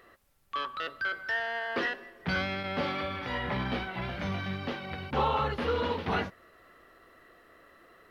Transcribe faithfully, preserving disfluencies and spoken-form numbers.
Por supuesto.